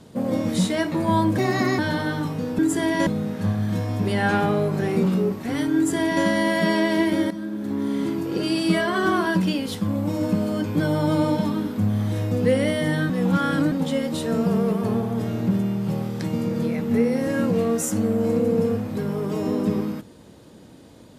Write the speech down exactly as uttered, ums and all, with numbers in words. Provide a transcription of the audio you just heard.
Miał w ręku pędzel i jakieś płótno. Byłam dziecią, nie było smutno.